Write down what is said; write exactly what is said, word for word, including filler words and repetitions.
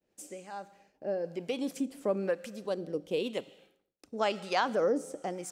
They have uh, the benefit from uh, P D E one blockade, while the others, and